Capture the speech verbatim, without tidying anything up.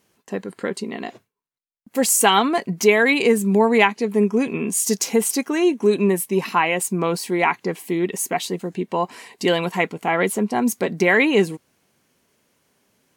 type of protein in it. For some, dairy is more reactive than gluten. Statistically, gluten is the highest, most reactive food, especially for people dealing with hypothyroid symptoms, but dairy is